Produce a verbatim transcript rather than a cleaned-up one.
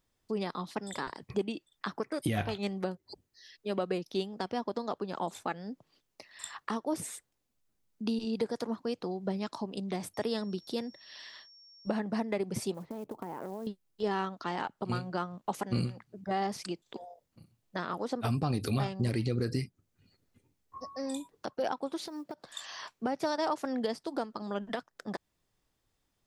punya oven Kak. Jadi aku tuh Ya, pengen banget nyoba baking, tapi aku tuh nggak punya oven. Aku s- di dekat rumahku itu banyak home industry yang bikin bahan-bahan dari besi. Maksudnya itu kayak loyang, kayak hmm, pemanggang oven hmm. gas gitu. Nah, aku sempet Gampang itu mah pengen, nyarinya berarti. mm, tapi aku tuh sempet baca katanya oven gas tuh gampang meledak. Enggak,